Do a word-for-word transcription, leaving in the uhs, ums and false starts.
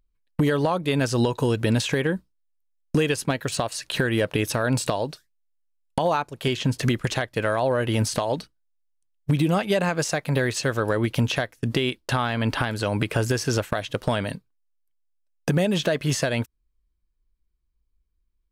We are logged in as a local administrator. Latest Microsoft security updates are installed. All applications to be protected are already installed. We do not yet have a secondary server where we can check the date, time, and time zone because this is a fresh deployment. The managed I P setting